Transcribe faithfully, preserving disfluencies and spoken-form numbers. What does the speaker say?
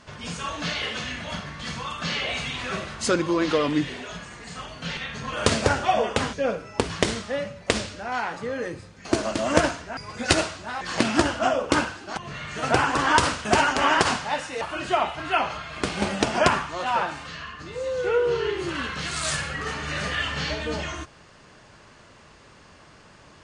Sonny Boy ain't got on me. Oh, good. Nice, here it is. That's it. Finish off, finish off. Time.